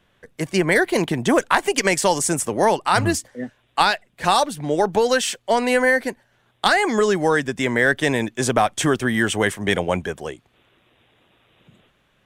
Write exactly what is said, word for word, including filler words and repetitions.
if the American can do it, I think it makes all the sense in the world. I'm mm-hmm. just, yeah. I Cobb's more bullish on the American. I am really worried that the American is about two or three years away from being a one-bid league.